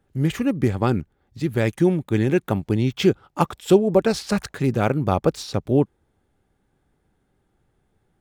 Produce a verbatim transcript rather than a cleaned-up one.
مےٚ چھنہٕ بیہان ز ویکیوم کلینر کمپنی چھ اکھ ژۄۄہُ بٹہ ستھَ خریدارن باپت سپورٹ